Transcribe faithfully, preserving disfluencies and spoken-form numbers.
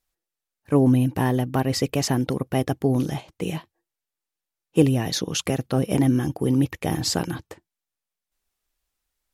Ruumiin päälle varisi kesän turpeita puunlehtiä. Hiljaisuus kertoi enemmän kuin mitkään sanat.